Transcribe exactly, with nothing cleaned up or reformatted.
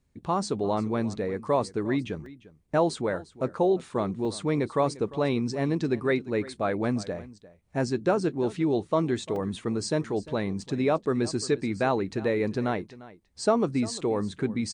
possible on Wednesday across the region. Elsewhere, a cold front will swing across the plains and into the Great Lakes by Wednesday. As it does, it will fuel thunderstorms from the Central Plains to the upper Mississippi Valley today and tonight. Some of these storms could be